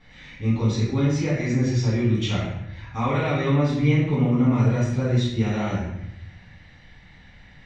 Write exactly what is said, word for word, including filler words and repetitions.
En consecuencia, es necesario luchar. Ahora la veo más bien como una madrastra despiadada.